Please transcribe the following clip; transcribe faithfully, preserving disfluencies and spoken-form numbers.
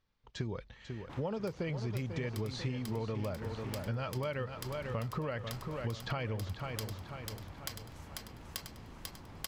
to it. to it. One of the things that he did was he wrote a letter, and that letter, if I'm correct, was titled